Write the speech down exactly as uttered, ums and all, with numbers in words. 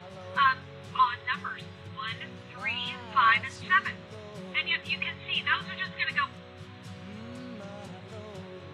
um, on numbers one, three, five, and seven. And you, you can see those are just going to go